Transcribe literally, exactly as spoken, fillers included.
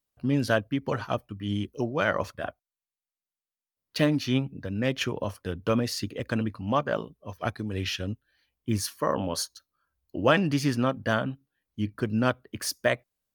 means that people have to be aware of that. Changing the nature of the domestic economic model of accumulation is foremost. When this is not done, you could not expect